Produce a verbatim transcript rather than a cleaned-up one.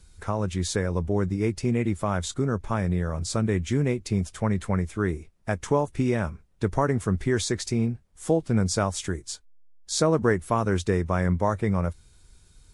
Ecology sail aboard the eighteen eighty-five schooner Pioneer on Sunday, June eighteenth, twenty twenty-three, at twelve p m, departing from Pier sixteen, Fulton and South Streets. Celebrate Father's Day by embarking on a